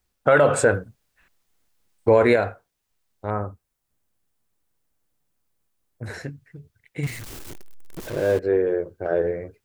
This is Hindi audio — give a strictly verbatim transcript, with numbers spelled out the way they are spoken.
Third option. गौरिया। हाँ। अरे भाई।